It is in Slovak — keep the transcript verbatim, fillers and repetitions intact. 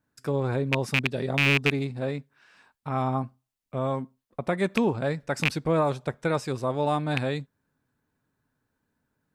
hej, mohol som byť aj ja múdry, hej. A, uh, a tak je tu, hej. Tak som si povedal, že tak teraz si ho zavoláme, hej.